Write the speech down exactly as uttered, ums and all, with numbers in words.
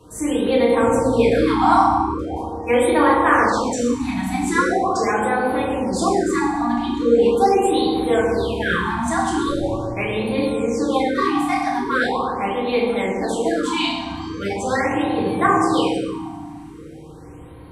是里面的条形也都有哦。游戏的玩法是经典的三消，只要将推理与相同的拼图连在一起，就可以打通消除。而连接时数量大于三个的话，才会变成特殊道具。玩家可以点到解。